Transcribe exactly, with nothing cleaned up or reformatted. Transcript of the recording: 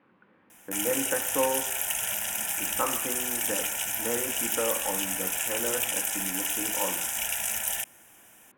The manifesto is something that many people on the channel have been working on.